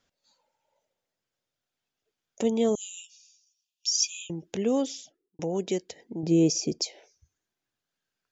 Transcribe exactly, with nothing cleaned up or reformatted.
Поняла. семь плюс будет десять.